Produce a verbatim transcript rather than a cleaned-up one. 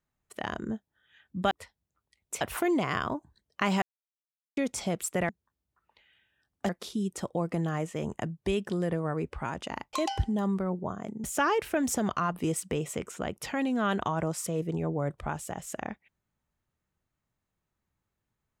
them. But for now, I have your tips that are, are key to organizing a big literary project. Tip number one, aside from some obvious basics like turning on autosave in your word processor,